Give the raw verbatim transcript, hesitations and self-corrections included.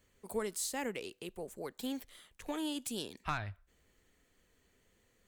Recorded Saturday, April fourteenth, twenty eighteen. Hi.